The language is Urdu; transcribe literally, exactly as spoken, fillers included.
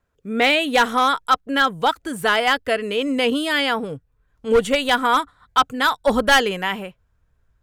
میں یہاں اپنا وقت ضائع کرنے نہیں آیا ہوں! مجھے یہاں اپنا عہدہ لینا ہے۔